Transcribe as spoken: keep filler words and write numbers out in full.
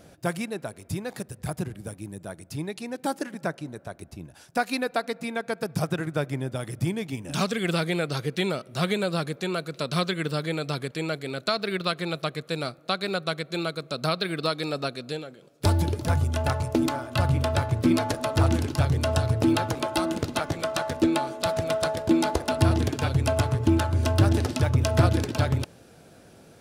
Tagine takitina kat thatri tagine takitina kina thatri takina takitina. Takina takitina kat thatri tagine takitina kina. Thatri tagina takitina. Tagina takitina kat thatri tagina takitina kina. Thatri tagina takitina. Takina takitina kat thatri tagina takitina kina. Thatri tagina takitina. Takina takitina kat thatri tagina takitina kina. Takina takitina. Takina takitina kat thatri tagina takitina. Thatri tagina. Thatri tagina.